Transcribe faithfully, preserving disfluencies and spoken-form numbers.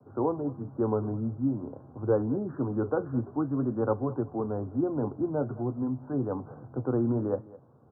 Сонная система наведения. В дальнейшем ее также использовали для работы по наземным и надводным целям, которые имели